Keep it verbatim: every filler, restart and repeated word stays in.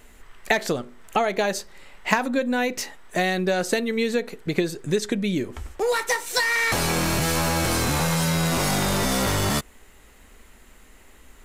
Excellent. All right, guys. Have a good night, and uh, send your music, because this could be you. What the fuck?